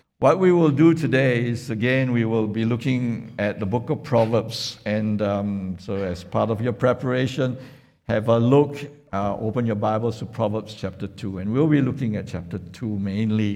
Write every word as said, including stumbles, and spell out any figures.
What we will do today is, again, we will be looking at the book of Proverbs. And um, so as part of your preparation, have a look, uh, open your Bibles to Proverbs chapter two. And we'll be looking at chapter two mainly.